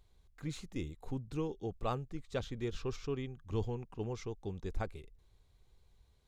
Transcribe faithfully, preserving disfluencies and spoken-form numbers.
কৃষিতে ক্ষুদ্র ও প্রান্তিক চাষিদের শস্যঋণ গ্রহণ ক্রমশ কমতে থাকে